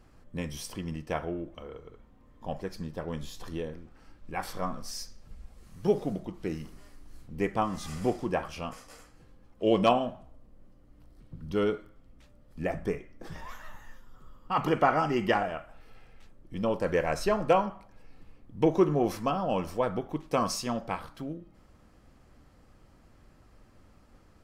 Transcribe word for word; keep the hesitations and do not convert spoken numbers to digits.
l'industrie militaro, euh, complexe militaro-industriel, la France, beaucoup, beaucoup de pays dépensent beaucoup d'argent au nom de la paix, en préparant les guerres. Une autre aberration. Donc, beaucoup de mouvements, on le voit, beaucoup de tensions partout.